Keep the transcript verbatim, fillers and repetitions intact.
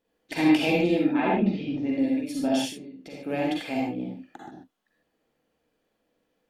kein Canyon im eigentlichen Sinne, wie zum Beispiel der Grand Canyon.